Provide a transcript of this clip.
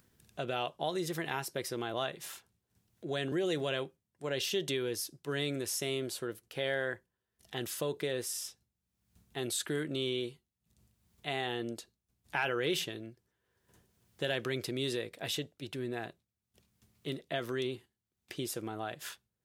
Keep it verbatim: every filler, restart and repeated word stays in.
about all these different aspects of my life, when really what I what I should do is bring the same sort of care and focus and scrutiny and adoration that I bring to music. I should be doing that in every piece of my life.